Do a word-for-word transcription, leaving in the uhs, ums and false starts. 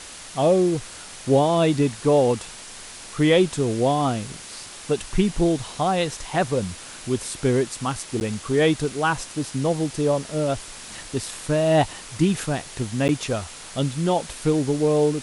Oh, why did God, Creator wise, that peopled highest heaven with spirits masculine, create at last this novelty on earth, this fair defect of nature, and not fill the world